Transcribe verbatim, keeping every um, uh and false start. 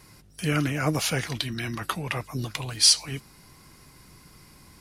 The only other faculty member caught up in the police sweep.